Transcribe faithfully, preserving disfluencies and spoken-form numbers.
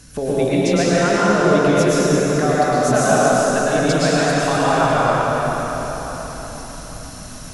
For the intellect can be considered with regard to itself, that the intellect is higher.